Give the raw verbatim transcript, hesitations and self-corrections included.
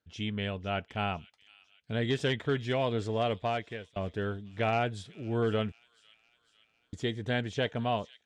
gmail dot com. And I guess I encourage you all, there's a lot of podcasts out there. God's Word. Un- you take the time to check them out.